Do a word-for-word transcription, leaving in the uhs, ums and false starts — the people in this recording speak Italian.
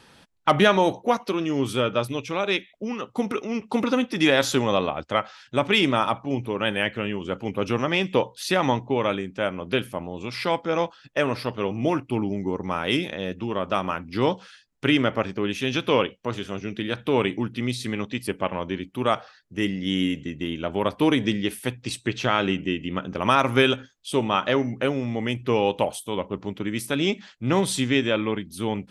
Abbiamo quattro news da snocciolare, un, comp- un, completamente diverse una dall'altra. La prima, appunto, non è neanche una news, è appunto aggiornamento. Siamo ancora all'interno del famoso sciopero. È uno sciopero molto lungo ormai, eh, dura da maggio. Prima è partito con gli sceneggiatori, poi si sono aggiunti gli attori. Ultimissime notizie parlano addirittura degli, dei, dei lavoratori degli effetti speciali di, di, della Marvel. Insomma, è un, è un momento tosto da quel punto di vista lì. Non si vede all'orizzonte